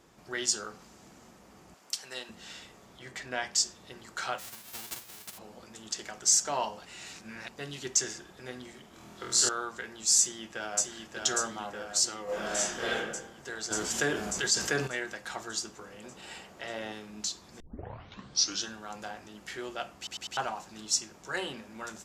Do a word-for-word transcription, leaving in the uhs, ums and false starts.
razor, and then you connect and you cut hole, and then you take out the skull, and then you get to, and then you observe and you see the, see the dura mater. So uh, there's a thin, there's a thin layer that covers the brain, and incision around that, and then you peel that, that off, and then you see the brain. And one of the